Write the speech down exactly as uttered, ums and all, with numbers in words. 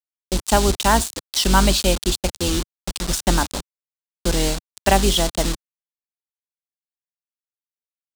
cały czas trzymamy się jakiejś takiej, takiego schematu, który sprawi, że ten